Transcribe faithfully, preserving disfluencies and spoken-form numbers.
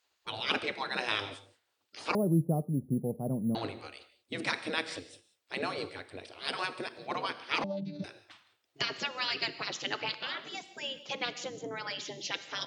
But a lot of people are going to have. How do I reach out to these people if I don't know anybody? You've got connections. I know you've got connections. I don't have connections. What do I, how do I do that? That's a really good question. Okay, obviously connections and relationships help